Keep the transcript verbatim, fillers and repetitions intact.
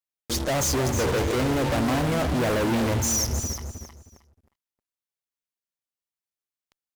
Crustáceos de pequeño tamaño y alevines.